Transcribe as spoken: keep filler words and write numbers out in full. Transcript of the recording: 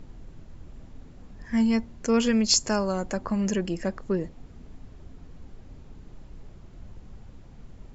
А я тоже мечтала о таком друге как вы.